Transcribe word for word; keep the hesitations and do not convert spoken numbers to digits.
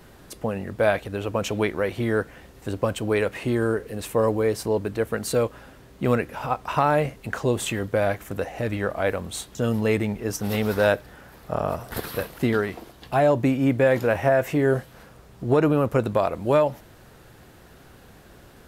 It's pointing your back. If there's a bunch of weight right here, if there's a bunch of weight up here and it's far away, it's a little bit different. So you want it high and close to your back for the heavier items. Zone lading is the name of that, uh, that theory. I L B E bag that I have here, what do we want to put at the bottom? Well,